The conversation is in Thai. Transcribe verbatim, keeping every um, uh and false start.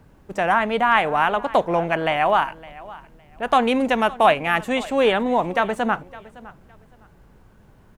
กูจะได้ไม่ได้วะเราก็ตกลงกันแล้วอ่ะแล้วตอนนี้มึงจะมาปล่อยงานช่วยๆแล้วมึงบอกมึงจะไปสมัคร